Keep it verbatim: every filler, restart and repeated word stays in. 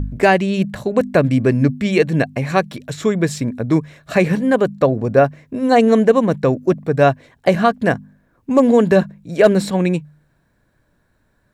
ꯒꯥꯔꯤ ꯊꯧꯕ ꯇꯝꯕꯤꯕ ꯅꯨꯄꯤ ꯑꯗꯨꯅ ꯑꯩꯍꯥꯛꯀꯤ ꯑꯁꯣꯏꯕꯁꯤꯡ ꯑꯗꯨ ꯍꯩꯍꯟꯅꯕ ꯇꯧꯕꯗ ꯉꯥꯏꯉꯝꯗꯕ ꯃꯇꯧ ꯎꯠꯄꯗ ꯑꯩꯍꯥꯛꯅ ꯃꯉꯣꯟꯗ ꯌꯥꯝꯅ ꯁꯥꯎꯅꯤꯡꯉꯤ ꯫